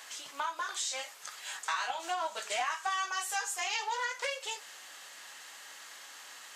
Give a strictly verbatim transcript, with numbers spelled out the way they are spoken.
keep my mouth shut. I don't know, but there I find myself saying what I'm thinking.